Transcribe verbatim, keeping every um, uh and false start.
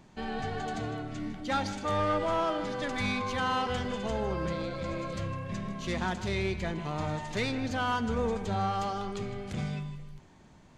Just for walls to reach out and hold me, she had taken her things and moved on.